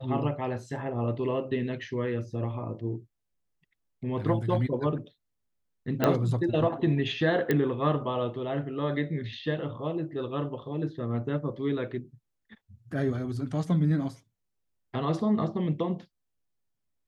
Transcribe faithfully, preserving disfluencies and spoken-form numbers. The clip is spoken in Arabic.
مم. اتحرك على الساحل على طول، اقضي هناك شويه الصراحه على طول. ومطروح الكلام ده جميل تحفه أوي. برضه. انت ايوه اصلا بالظبط. كده رحت من الشرق للغرب على طول، عارف اللي هو جيت من الشرق خالص للغرب خالص، فمسافه طويله كده. ايوه ايوه بالظبط. انت اصلا منين اصلا؟ انا اصلا اصلا من طنطا.